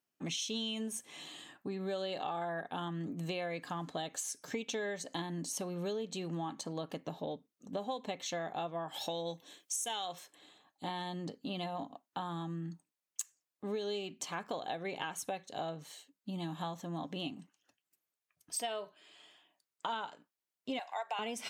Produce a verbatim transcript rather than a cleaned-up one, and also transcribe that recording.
machines. We really are um, very complex creatures. And so we really do want to look at the whole, the whole picture of our whole self and, you know, um, really tackle every aspect of, you know, health and well-being. So, uh, you know, our bodies